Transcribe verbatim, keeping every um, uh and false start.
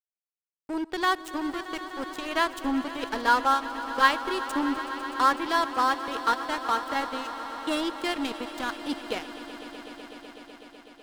कुंतला छुंभ ते कुचेरा छुंभ दे अलावा गायत्री छुंभ आदिलाबाद दे आस्सै पास्सै दे केईं झरनें बिच्चा इक ऐ।